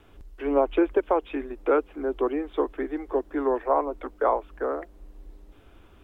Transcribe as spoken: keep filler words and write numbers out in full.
Prin aceste facilități ne dorim să oferim copilul hrană trupească,